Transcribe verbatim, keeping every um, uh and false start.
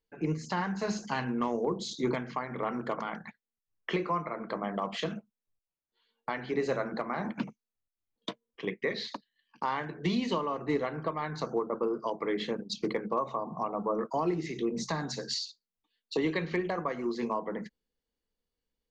instances and nodes, you can find run command. Click on run command option, and here is a run command. Click this, and these all are the run command supportable operations we can perform on our all E C two instances. So you can filter by using operating